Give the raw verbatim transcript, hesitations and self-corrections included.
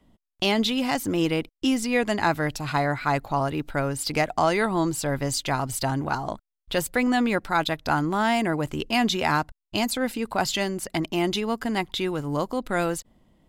Angie has made it easier than ever to hire high-quality pros to get all your home service jobs done well. Just bring them your project online or with the Angie app, answer a few questions, and Angie will connect you with local pros